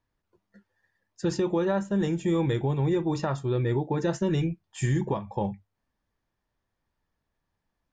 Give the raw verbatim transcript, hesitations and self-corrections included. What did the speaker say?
这些国家森林均由美国农业部下属的美国国家森林局管控。